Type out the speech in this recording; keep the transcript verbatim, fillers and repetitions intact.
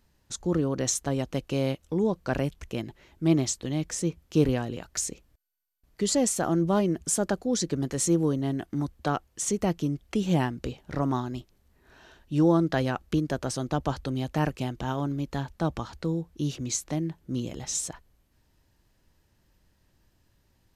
kurjuudesta ja tekee luokkaretken menestyneeksi kirjailijaksi. Kyseessä on vain satakuusikymmentäsivuinen, mutta sitäkin tiheämpi romaani. Juonta ja pintatason tapahtumia tärkeämpää on, mitä tapahtuu ihmisten mielessä.